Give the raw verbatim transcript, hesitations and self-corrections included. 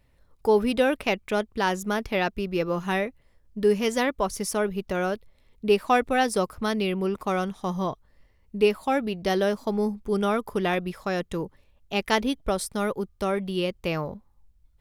ক'ভিডৰ ক্ষেত্ৰত plasma therapy ব্যৱহাৰ দুহেজাৰ পঁচিছৰ ভিতৰত দেশৰ পৰা যক্ষ্মা নিৰ্মূলকৰণসহ দেশৰ বিদ্যালয়সমূহ পুনৰ খোলাৰ বিষয়তো একাধিক প্ৰশ্নৰ উত্তৰ দিয়ে তেওঁ।